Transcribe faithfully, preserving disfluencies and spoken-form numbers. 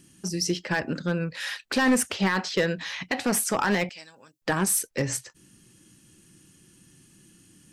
Süßigkeiten drin, kleines Kärtchen, etwas zur Anerkennung und das ist